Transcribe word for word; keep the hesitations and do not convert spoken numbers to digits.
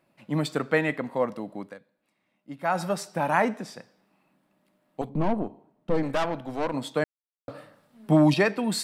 Имаш търпение към хората около теб. И казва, старайте се. Отново, той им дава отговорност. Той им казва, положете